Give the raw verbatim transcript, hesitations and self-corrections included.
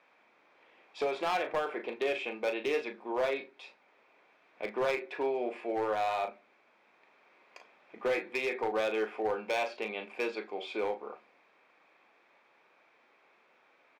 So it's not in perfect condition, but it is a great, a great tool for, uh, a great vehicle rather for investing in physical silver.